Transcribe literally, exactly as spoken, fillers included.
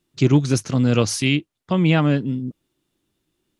taki ruch ze strony Rosji, pomijamy